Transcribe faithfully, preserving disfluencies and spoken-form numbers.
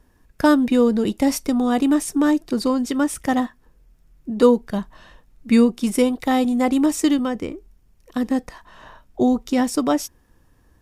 看病のいたしてもありますまいと存じますから、どうか病気全快になりまするまで、あなた大き遊ばし、